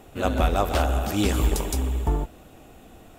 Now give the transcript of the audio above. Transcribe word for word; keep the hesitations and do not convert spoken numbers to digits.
La palabra viejo